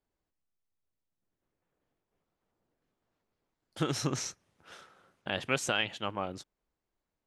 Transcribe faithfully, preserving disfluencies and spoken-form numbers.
Ja, ich müsste eigentlich nochmal ins